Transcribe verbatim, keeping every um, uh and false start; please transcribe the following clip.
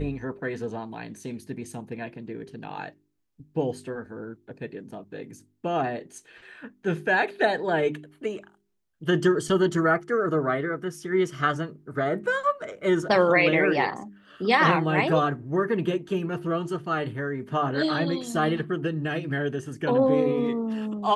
singing her praises online seems to be something I can do to not bolster her opinions on things. But the fact that like the the so the director or the writer of this series hasn't read them is the writer, yeah. Yeah, oh my right? god, we're gonna get Game of Thrones-ified Harry Potter. I'm excited for the nightmare this is gonna oh. be.